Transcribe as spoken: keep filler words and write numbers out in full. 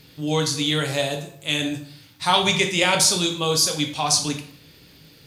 towards the year ahead and how we get the absolute most that we possibly can